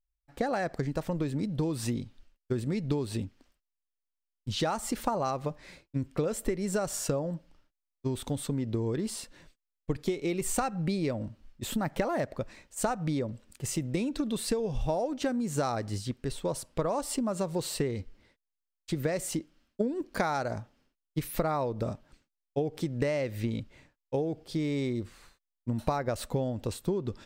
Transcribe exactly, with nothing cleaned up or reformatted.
naquela época, a gente tá falando dois mil e doze, dois mil e doze, já se falava em clusterização dos consumidores, porque eles sabiam, isso naquela época, sabiam que se dentro do seu hall de amizades, de pessoas próximas a você, tivesse um cara que frauda, ou que deve, ou que não paga as contas, tudo,